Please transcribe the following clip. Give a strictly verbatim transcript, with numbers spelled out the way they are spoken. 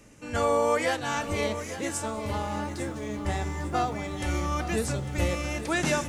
No, you're not here. It's so hard to remember when you disappear with your